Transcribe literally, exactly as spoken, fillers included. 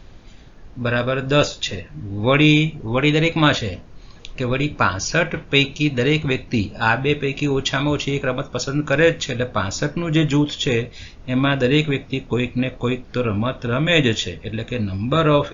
बराबर दस है। वड़ी वड़ी दरेक में है कि वड़ी पांसठ पैकी दरेक व्यक्ति आ बे पैकी ओछामां ओછી एक रमत पसंद करे ज छे। एटले पांसठ नुं जे जूथ छे एमां दरेक व्यक्ति कोईक ने कोईक तो रमत रमे ज छे। एटले के नंबर ऑफ